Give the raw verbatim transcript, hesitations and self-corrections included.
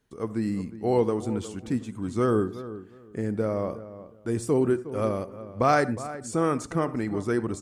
of the oil that was in the strategic reserves, and uh, they sold it. Uh, Biden's son's company was able to